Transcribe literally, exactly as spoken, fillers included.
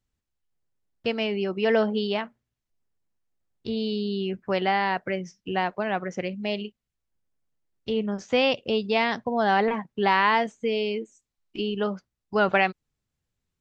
que me dio biología y fue la, pres- la, bueno, la profesora Ismeli. Y no sé, ella como daba las clases y los, bueno, para